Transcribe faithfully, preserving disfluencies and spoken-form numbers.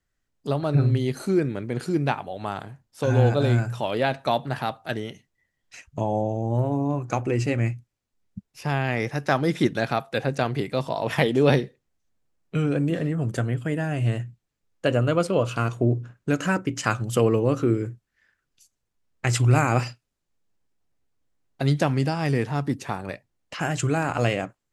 แล้วมันมีคลื่นเหมือนเป็นคลื่นดาบออกมาโซอ่าโลก็เลอ่ายขออนุญาตก๊อปนะครับอันนี้อ๋อก๊อปเลยใช่ไหมใช่ถ้าจำไม่ผิดนะครับแต่ถ้าจำผิดก็ขออภัยด้วยเอออันนี้อันนี้ผมจำไม่ค่อยได้แฮะแต่จำได้ว่าสู้กับคาคุแล้วท่าปิดฉากของโซโลก็คืออาชูล่าปะอันนี้จำไม่ได้เลยถ้าปิดฉากแหละท่าอาชูล่าอะไรอะ